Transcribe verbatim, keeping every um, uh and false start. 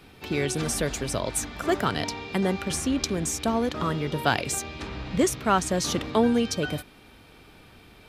appears in the search results, click on it, and then proceed to install it on your device. This process should only take a